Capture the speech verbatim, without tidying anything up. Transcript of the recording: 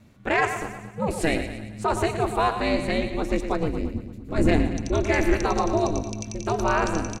Pressa? Não sei. Só sei que o fato é esse aí que vocês podem ver. Pois é, não quer enfrentar o amor? Então vaza.